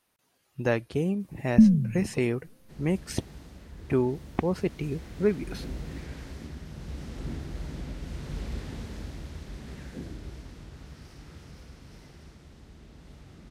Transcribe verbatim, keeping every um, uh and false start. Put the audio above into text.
The game has received mixed to positive reviews.